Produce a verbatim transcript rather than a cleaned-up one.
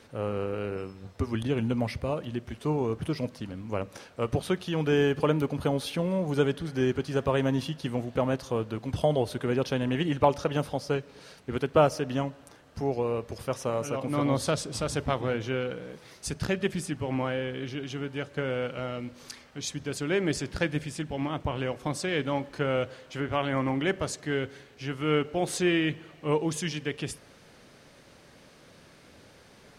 Euh, je peux vous le dire, il ne mange pas, il est plutôt, euh, plutôt gentil même. Voilà. Euh, pour ceux qui ont des problèmes de compréhension, vous avez tous des petits appareils magnifiques qui vont vous permettre de comprendre ce que va dire China Miéville. Il parle très bien français, mais peut-être pas assez bien pour, euh, pour faire sa, sa Alors, conférence. Non, non, ça, ça c'est pas vrai. Je, c'est très difficile pour moi. Et je, je veux dire que euh, je suis désolé, mais c'est très difficile pour moi de parler en français. Et donc, euh, je vais parler en anglais parce que je veux penser euh, au sujet des questions.